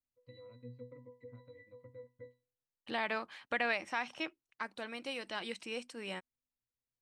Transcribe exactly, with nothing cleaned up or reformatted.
te llama la atención, pero porque ajá, también es una falta de respeto. Claro, pero ve, ¿sabes qué? Actualmente yo, ta- yo estoy estudiando.